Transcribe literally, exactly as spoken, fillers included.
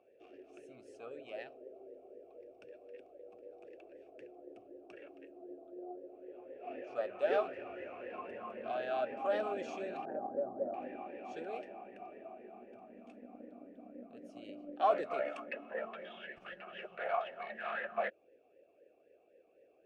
Seems so, yeah. Flat down. I uh, probably should. Should we? Let's see. Audio tape.